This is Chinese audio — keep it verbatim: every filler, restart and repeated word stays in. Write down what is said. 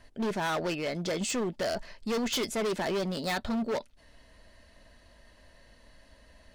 立法委员人数的优势，在立法院碾压通过。